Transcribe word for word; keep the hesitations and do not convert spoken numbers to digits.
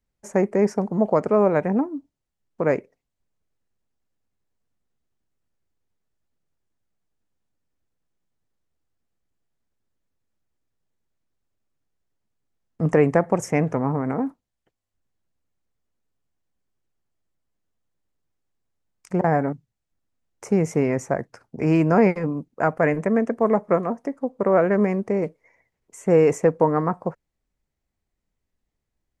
aceite y son como cuatro dólares, ¿no? Por ahí. Un treinta por ciento más o menos, ¿eh? Claro. Sí, sí, exacto. Y no, y aparentemente por los pronósticos probablemente se, se ponga más